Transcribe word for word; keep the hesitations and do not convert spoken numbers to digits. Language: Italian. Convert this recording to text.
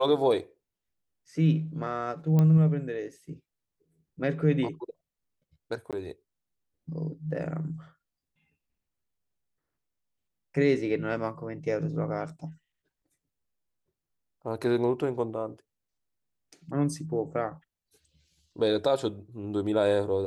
Quello che vuoi. Sì, ma tu quando me la prenderesti? Mercoledì? Mercoledì. Oh, damn. Credi che non hai manco venti euro sulla carta? Anche tengo tutto in contanti. Ma non si può, fra. Beh, in realtà c'ho duemila euro